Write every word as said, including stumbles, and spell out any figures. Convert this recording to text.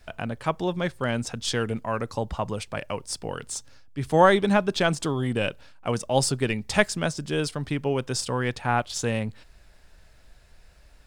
and a couple of my friends had shared an article published by Outsports. Before I even had the chance to read it, I was also getting text messages from people with this story attached saying,